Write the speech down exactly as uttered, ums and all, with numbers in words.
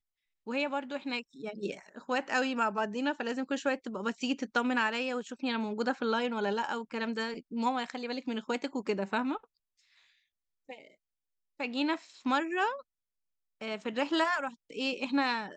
وهي برضه إحنا يعني إخوات أوي مع بعضينا، فلازم كل شوية تبقى بس تيجي تطمن عليَّ وتشوفني أنا موجودة في الline والّا لأ والكلام ده، ماما خلّي بالِك من إخواتِك وكده، فاهمة؟ ف فجينا في مرة آآ في الرحلة رُحت إيه، إحنا